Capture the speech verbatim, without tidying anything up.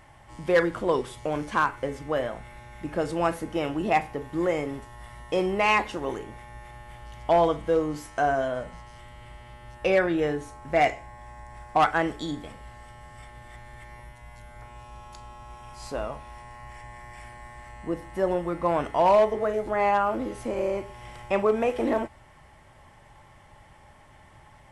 very close on top as well, because once again we have to blend in naturally all of those uh, areas that are uneven. So with Dylan, we're going all the way around his head, and we're making him